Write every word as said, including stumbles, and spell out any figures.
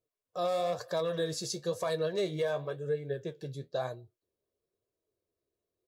Uh, kalau dari sisi ke finalnya, ya Madura United kejutan.